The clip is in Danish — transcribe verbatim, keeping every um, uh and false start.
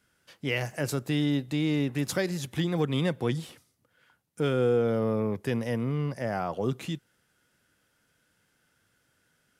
Ja, altså det, det, det er tre discipliner, hvor den ene er brie, øh, den anden er rødkit,